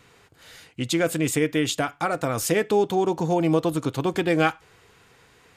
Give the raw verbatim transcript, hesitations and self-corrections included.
いちがつに制定した新たな政党登録法に基づく届け出が